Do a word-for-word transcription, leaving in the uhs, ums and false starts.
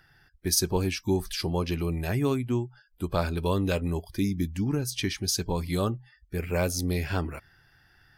به سپاهش گفت شما جلو نیایید و دو پهلوان در نقطه‌ای به دور از چشم سپاهیان به رزم هم رفت.